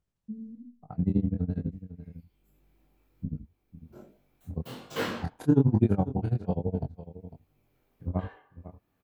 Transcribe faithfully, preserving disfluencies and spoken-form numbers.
아니면은 음, 뭐 아트북이라고 해서 막 막